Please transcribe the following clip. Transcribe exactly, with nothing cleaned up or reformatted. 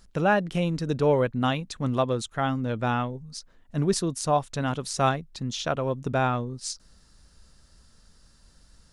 The lad came to the door at night when lovers crowned their vows, and whistled soft and out of sight and shadow of the boughs.